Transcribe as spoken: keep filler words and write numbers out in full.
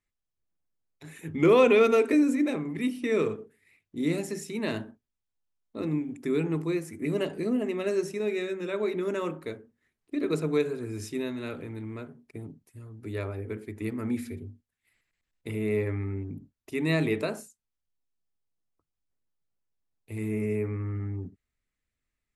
No, no, no, que asesina, brígido. Y es asesina. Un tiburón no puede ser. Es, una- es un animal asesino que vive en el agua y no es una orca. ¿Qué otra cosa puede ser asesina en, la- en el mar? Que, ya, vale, perfecto. Y es mamífero. Em, ¿tiene aletas? Em,